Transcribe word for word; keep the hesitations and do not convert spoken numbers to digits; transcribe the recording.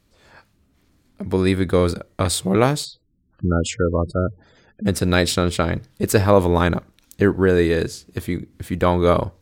I believe it goes A Solas. I'm not sure about that. And Tonight Sunshine. It's a hell of a lineup. It really is. If you if you don't go,